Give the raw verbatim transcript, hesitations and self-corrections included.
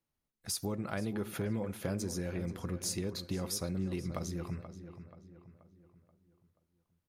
Es wurden einige Filme und Fernsehserien produziert, die auf seinem Leben basieren.